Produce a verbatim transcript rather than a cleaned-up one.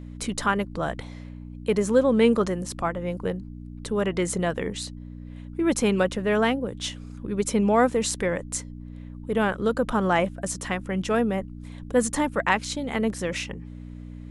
Teutonic blood. It is little mingled in this part of England to what it is in others. We retain much of their language. We retain more of their spirit. We don't look upon life as a time for enjoyment, but as a time for action and exertion.